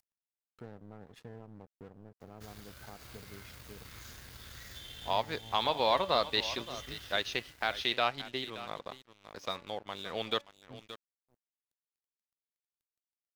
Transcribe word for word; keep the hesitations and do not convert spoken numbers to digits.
Ben şeyden bakıyorum mesela, ben de partları değiştiriyorum. Abi ama bu arada beş yıldız değil. Yani şey, her şey dahil değil bunlarda. Mesela normalde on dört